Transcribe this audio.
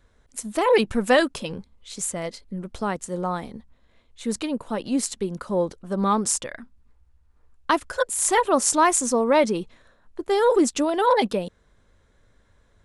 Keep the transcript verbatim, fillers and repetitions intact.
"It's very provoking," she said in reply to the lion. She was getting quite used to being called the monster. "I've cut several slices already, but they always join on again."